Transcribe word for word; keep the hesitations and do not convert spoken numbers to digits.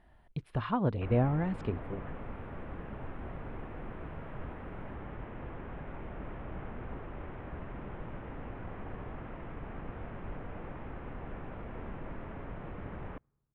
It's the holiday they are asking for.